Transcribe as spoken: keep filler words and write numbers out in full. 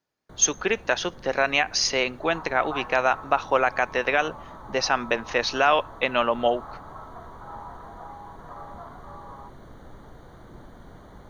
Su cripta subterránea se encuentra ubicada bajo la catedral de San Venceslao en Olomouc.